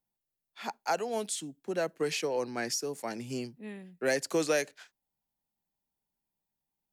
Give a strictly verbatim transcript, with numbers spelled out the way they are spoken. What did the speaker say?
ha- I don't want to put that pressure on myself and him, Mm. right? Because like